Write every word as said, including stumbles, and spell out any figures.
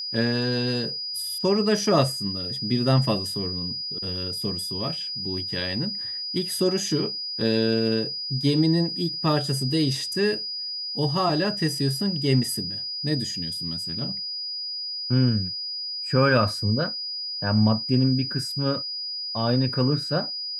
Ee, soru da şu aslında. Şimdi birden fazla sorunun e, sorusu var bu hikayenin. İlk soru şu. E, geminin ilk parçası değişti. O hala Theseus'un gemisi mi? Ne düşünüyorsun mesela? Hmm. Şöyle aslında yani maddenin bir kısmı aynı kalırsa